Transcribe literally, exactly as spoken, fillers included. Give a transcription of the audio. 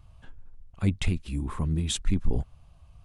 I'd take you from these people.